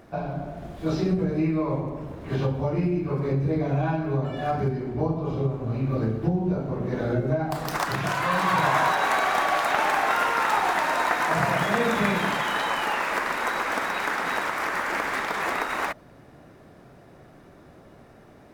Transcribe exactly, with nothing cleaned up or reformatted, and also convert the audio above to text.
Yo siempre digo que esos políticos que entregan algo a cambio de un voto son unos hijos de puta, porque la verdad esa gente,